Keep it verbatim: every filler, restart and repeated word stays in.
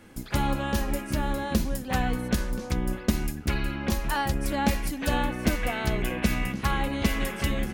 Cover it all up with lies. I tried to laugh about it, hiding the tears